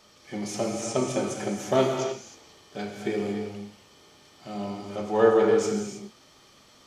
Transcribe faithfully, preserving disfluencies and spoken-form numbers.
in some, some sense, confront that feeling um, of wherever it is